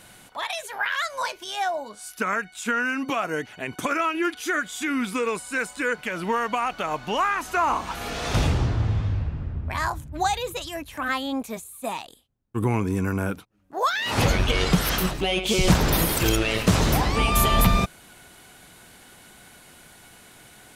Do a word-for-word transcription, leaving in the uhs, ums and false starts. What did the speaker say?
What is wrong with you? Start churning butter and put on your church shoes, little sister, because we're about to blast off. Ralph, what is it you're trying to say? We're going to the internet. What? Work it, make it, do it, makes sense.